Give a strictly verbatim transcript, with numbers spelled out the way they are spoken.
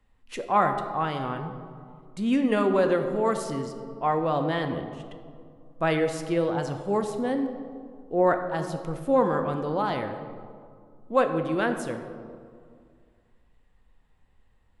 Art, Ion, do you know whether horses are well managed? By your skill as a horseman or as a performer on the lyre? What would you answer?